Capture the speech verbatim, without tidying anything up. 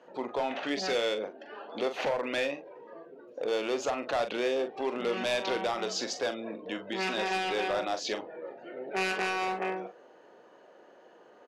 pour qu'on puisse euh, le former, euh, les encadrer pour le mettre dans le système du business de la nation.